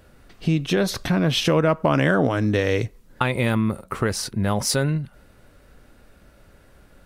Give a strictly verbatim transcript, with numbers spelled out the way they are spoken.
He just kind of showed up on air one day. I am Chris Nelson.